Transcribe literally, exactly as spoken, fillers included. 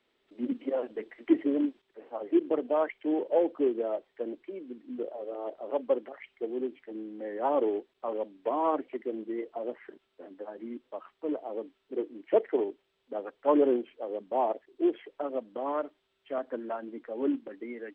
بیا د کریټیسیزم هغه برداشت او که تنقید هغه برداشت کول چې کوم معیارو هغه بار چې کوم دی هغه داری په خپل هغه اوچت کړو دا ټولرنس هغه بار اوس هغه بار چاته لاندې کول به ډېره